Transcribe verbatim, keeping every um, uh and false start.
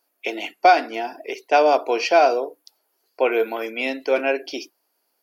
En España estaba apoyado por el movimiento anarquista.